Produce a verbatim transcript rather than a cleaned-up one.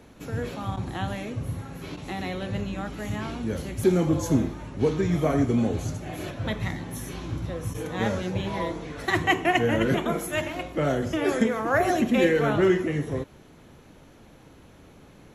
From L A, and I live in New York right now. Yeah. To number two, what do you value the most? My parents, because I yeah. wouldn't be here. Yeah, right? You know what I'm saying? Thanks. Where you really came yeah, from. Really came from.